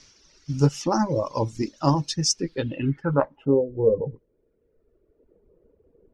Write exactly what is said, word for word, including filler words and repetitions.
The flower of the artistic and intellectual world.